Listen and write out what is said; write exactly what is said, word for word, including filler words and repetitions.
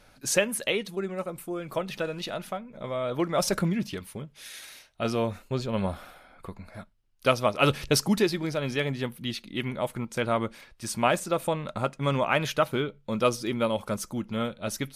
Sense eight wurde mir noch empfohlen, konnte ich leider nicht anfangen, aber wurde mir aus der Community empfohlen. Also muss ich auch nochmal gucken, ja. Das war's. Also das Gute ist übrigens an den Serien, die ich, die ich eben aufgezählt habe, das meiste davon hat immer nur eine Staffel und das ist eben dann auch ganz gut, ne? Es gibt